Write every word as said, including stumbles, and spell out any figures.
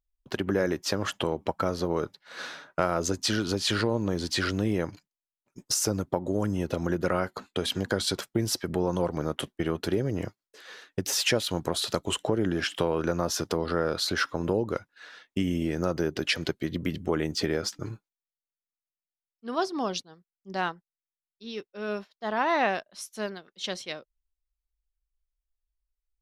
потребляли тем, что показывают а, затяж, затяженные, затяжные сцены погони там, или драк. То есть, мне кажется, это, в принципе, было нормой на тот период времени. Это сейчас мы просто так ускорили, что для нас это уже слишком долго, и надо это чем-то перебить более интересным. Ну, возможно, да. И э, вторая сцена, сейчас я